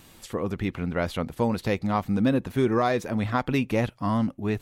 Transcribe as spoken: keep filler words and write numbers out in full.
for other people in the restaurant. The phone is taking off, and the minute the food arrives, and we happily get on with